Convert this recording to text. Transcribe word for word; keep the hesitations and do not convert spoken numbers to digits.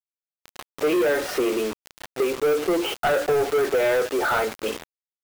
They are sailing. They will pitch are over there behind me.